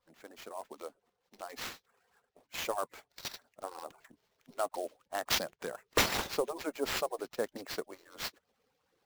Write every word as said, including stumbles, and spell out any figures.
and finish it off with a nice, sharp uh, knuckle accent there. So those are just some of the techniques that we use